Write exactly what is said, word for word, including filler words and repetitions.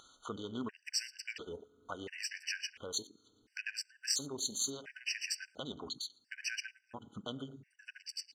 from the enumerated, that is, person, single sincere, any importance, not from envy,